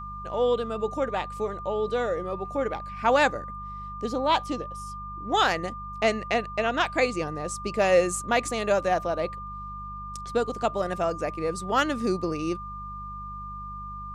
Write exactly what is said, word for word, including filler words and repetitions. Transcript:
an old immobile quarterback for an older immobile quarterback. However, there's a lot to this. One, and, and, and I'm not crazy on this because Mike Sando at The Athletic spoke with a couple N F L executives, one of who believe